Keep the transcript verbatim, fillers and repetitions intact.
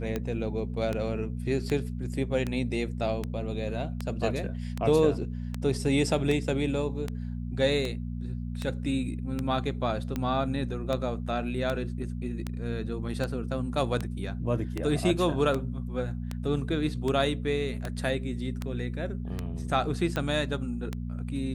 रहे थे लोगों पर, और फिर सिर्फ पृथ्वी पर ही नहीं, देवताओं पर वगैरह सब जगह। अच्छा, तो अच्छा। तो ये सब सभी लोग गए शक्ति माँ के पास, तो माँ ने दुर्गा का अवतार लिया और इस, इस, इस, जो महिषासुर था उनका वध किया वध किया तो इसी अच्छा। को बुरा तो उनके इस बुराई पे अच्छाई की जीत को लेकर उसी समय जब कि